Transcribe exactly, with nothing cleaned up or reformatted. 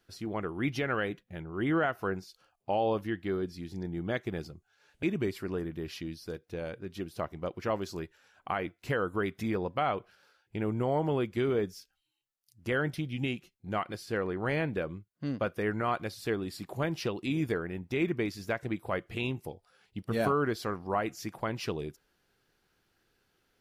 So you want to regenerate and re-reference all of your G U I Ds using the new mechanism. Database-related issues that uh, that Jim's talking about, which obviously I care a great deal about. You know, normally G U I Ds, guaranteed unique, not necessarily random, hmm. but they're not necessarily sequential either. And in databases, that can be quite painful. You prefer yeah. to sort of write sequentially.